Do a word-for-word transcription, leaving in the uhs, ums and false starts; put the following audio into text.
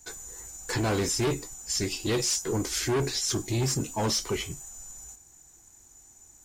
kanalisiert sich jetzt und führt zu diesen Ausbrüchen.